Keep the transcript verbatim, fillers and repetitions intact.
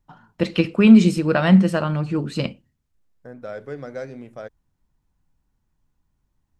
perché il quindici sicuramente saranno chiusi. E dai, poi magari mi fai